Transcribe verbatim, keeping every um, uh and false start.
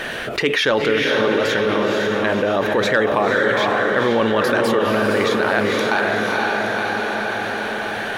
Take Shelter, lesser known, and uh, of course Harry Potter, which everyone wants that sort of nomination. I, I,